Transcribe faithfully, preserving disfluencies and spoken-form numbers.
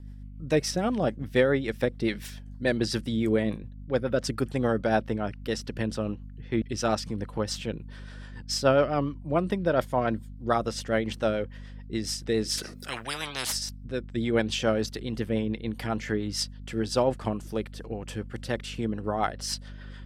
they sound like very effective members of the U N. Whether that's a good thing or a bad thing, I guess depends on who is asking the question. So um, one thing that I find rather strange, though, is there's a willingness that the U N shows to intervene in countries to resolve conflict or to protect human rights.